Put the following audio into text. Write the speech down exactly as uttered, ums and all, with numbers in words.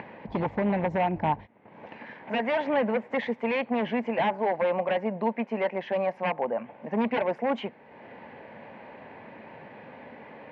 Телефонного звонка. Задержанный двадцатишестилетний житель Азова. Ему грозит до пяти лет лишения свободы. Это не первый случай.